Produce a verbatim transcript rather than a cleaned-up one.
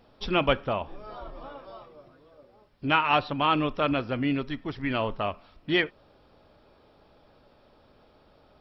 न बचता, ना आसमान होता, ना जमीन होती, कुछ भी ना होता। ये